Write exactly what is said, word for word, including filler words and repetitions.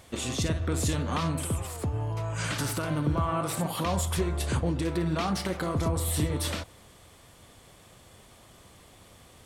Ich hätt bisschen Angst, dass deine Ma das noch rauskriegt und dir den LAN-Stecker rauszieht.